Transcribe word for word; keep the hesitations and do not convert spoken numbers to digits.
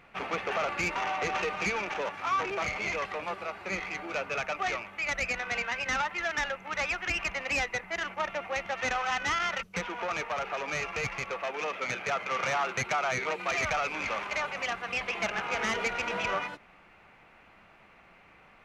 Supuesto para ti, este triunfo compartido con otras tres figuras de la canción. Pues fíjate que no me lo imaginaba, ha sido una locura. Yo creí que tendría el tercero o el cuarto puesto, pero ganar... ¿Qué supone para Salomé este éxito fabuloso en el Teatro Real de cara a Europa pues y de cara al mundo? Creo que mi lanzamiento internacional definitivo.